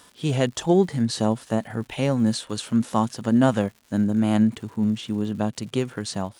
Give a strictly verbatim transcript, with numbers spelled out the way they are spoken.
He had told himself that her paleness was from thoughts of another than the man to whom she was about to give herself.